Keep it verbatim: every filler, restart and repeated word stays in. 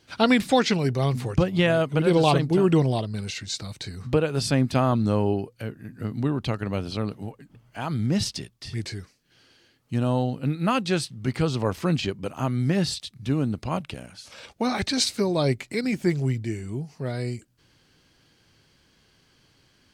I mean, fortunately, but unfortunately. But yeah, but we, did a lot of, time, we were doing a lot of ministry stuff too. But at the same time, though, uh, we were talking about this earlier. I missed it. Me too. You know, and not just because of our friendship, but I missed doing the podcast. Well, I just feel like anything we do, right?